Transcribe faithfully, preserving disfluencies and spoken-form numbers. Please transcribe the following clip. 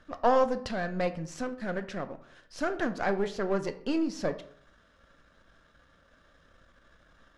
All the time making some kind of trouble. Sometimes I wish there wasn't any such